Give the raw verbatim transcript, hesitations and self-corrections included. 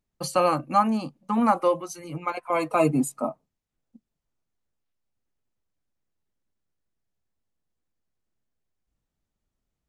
そしたら、何、どんな動物に生まれ変わりたいですか？